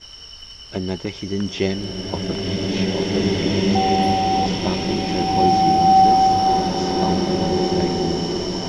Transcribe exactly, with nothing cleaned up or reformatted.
Another hidden gem of a beach of the sparkling turquoise waters is found along the side.